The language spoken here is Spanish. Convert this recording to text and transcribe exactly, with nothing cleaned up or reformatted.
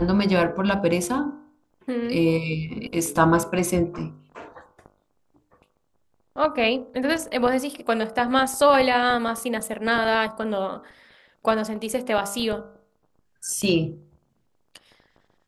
dejándome llevar por la pereza, Mm, eh, está más presente. ok, entonces eh, vos decís que cuando estás más sola, más sin hacer nada, es cuando, cuando sentís este vacío. Sí,